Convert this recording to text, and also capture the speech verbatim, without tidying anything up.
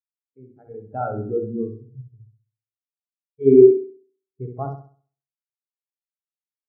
ensangrentado y odioso. Eh, ¿Qué pasa?